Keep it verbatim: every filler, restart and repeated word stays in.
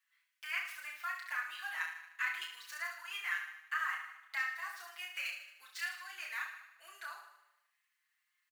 tax ᱨᱤᱯᱷᱟন্ᱰ ᱠᱟᱹᱢᱤᱦᱚᱨᱟ ᱟᱹᱰᱤ ᱩᱥᱟᱹᱨᱟ ᱦᱩᱭᱮᱱᱟ ᱟᱨ ᱴᱟᱠᱟ ᱥᱚᱸᱜᱮᱛᱮ ᱩᱪᱟᱹᱲ ᱦᱩᱭ ᱞᱮᱱᱟ ᱩᱱᱫᱚ